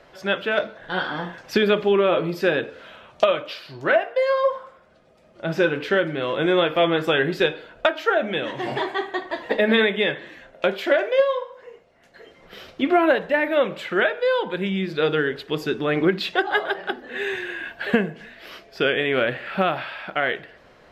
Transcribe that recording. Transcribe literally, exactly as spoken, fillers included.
Snapchat? Uh-uh. As soon as I pulled up, he said, a treadmill? I said, a treadmill. And then like five minutes later, he said, a treadmill. And then again, a treadmill? You brought a daggum treadmill? But he used other explicit language. So anyway, all right.